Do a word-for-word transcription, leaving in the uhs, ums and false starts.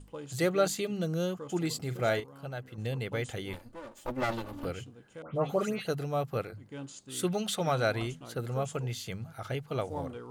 जेब्लासिम नोङो पुलिसनिफ्राय खोनाफिननो नेबाय थायो, अब्ला लोगोफोर, नखरनि सोद्रोमाफोर, सुबुं समाजारि सोद्रोमाफोरनिसिम आखाय फोलावहर।